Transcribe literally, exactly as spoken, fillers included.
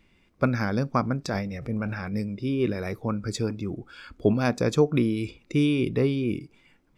ปัญหาเรื่องความมั่นใจเนี่ยเป็นปัญหาหนึ่งที่หลายๆคนเผชิญอยู่ผมอาจจะโชคดีที่ได้